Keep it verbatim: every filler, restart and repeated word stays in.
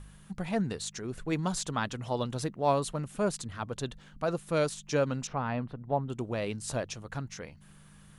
To comprehend this truth, we must imagine Holland as it was when first inhabited by the first German tribes that wandered away in search of a country.